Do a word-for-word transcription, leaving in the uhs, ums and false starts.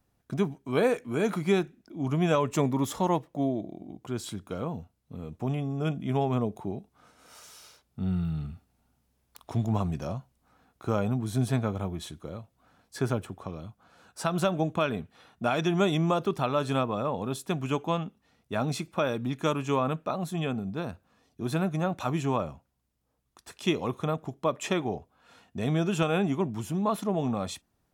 근데 왜, 왜 그게 울음이 나올 정도로 서럽고 그랬을까요? 예, 본인은 이놈 해놓고, 음, 궁금합니다. 그 아이는 무슨 생각을 하고 있을까요? 세 살 조카가요. 삼삼공팔 님, 나이 들면 입맛도 달라지나 봐요. 어렸을 땐 무조건 양식파에 밀가루 좋아하는 빵순이었는데 요새는 그냥 밥이 좋아요. 특히 얼큰한 국밥 최고. 냉면도 전에는 이걸 무슨 맛으로 먹나 싶